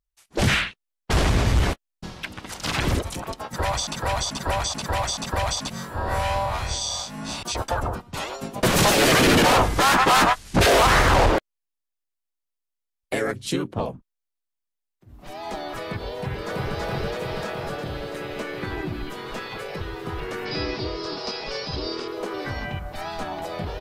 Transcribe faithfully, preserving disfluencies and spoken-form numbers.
Frost, frost, frost, frost, frost, frost. Super. Eric Chupo.